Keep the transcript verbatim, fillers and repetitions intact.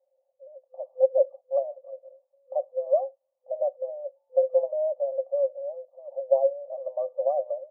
Pacific land bridges. Paseo, connecting Central America and the Caribbean to Hawaii and the Marshall Islands.